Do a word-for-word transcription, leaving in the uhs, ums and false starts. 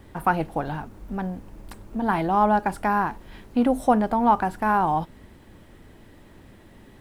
ฟังเหตุผลแล้วครับมันมันหลายรอบแล้วกัสก้านี่ทุกคนจะต้องรอกัสก้าเหรอ